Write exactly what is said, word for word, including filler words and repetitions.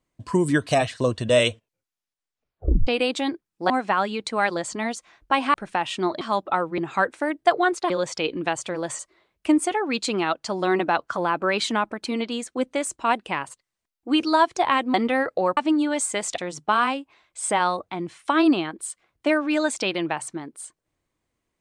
Improve your cash flow today. Estate agent, lend more value to our listeners by having professional help our in Hartford that wants to real estate investor lists. Consider reaching out to learn about collaboration opportunities with this podcast. We'd love to add lender or having you assist others buy, sell, and finance their real estate investments.